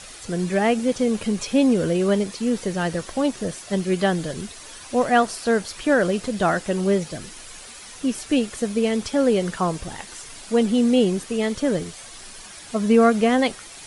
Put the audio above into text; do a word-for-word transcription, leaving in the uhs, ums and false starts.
man drags it in continually when its use is either pointless and redundant, or else serves purely to darken wisdom. He speaks of the Antillean complex, when he means the Antilles; of the organic